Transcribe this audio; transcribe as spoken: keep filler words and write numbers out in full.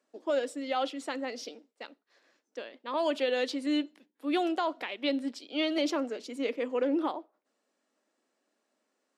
或者是要去散散心这样。对，然后我觉得其实不用到改变自己，因为内向者其实也可以活得很好。